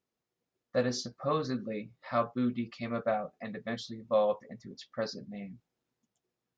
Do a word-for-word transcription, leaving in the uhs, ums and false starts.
That is supposedly how Buti came about and eventually evolved into its present name.